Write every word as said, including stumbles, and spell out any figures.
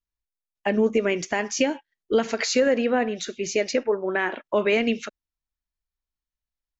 En última instància, l'afecció deriva en insuficiència pulmonar o bé en infecció.